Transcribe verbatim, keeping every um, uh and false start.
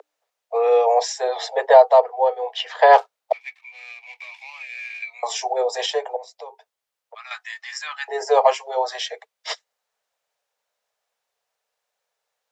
Euh, on, se, on se mettait à table, moi et mon petit frère, avec mon, mon daron, et on se jouait aux échecs non-stop. Voilà, des, des heures et des heures à jouer aux échecs.